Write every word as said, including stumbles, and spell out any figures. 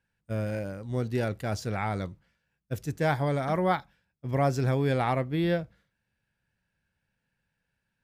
مونديال كاس العالم. افتتاح ولا اروع، ابراز الهويه العربيه.